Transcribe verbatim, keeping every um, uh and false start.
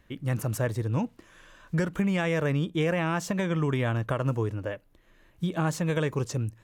ഞാൻ സംസാരിച്ചിരുന്നു. ഗർഭിണിയായ റെനി ഏറെ ആശങ്കകളിലൂടെയാണ് കടന്നുപോയിരുന്നത്. ഈ ആശങ്കകളെക്കുറിച്ചും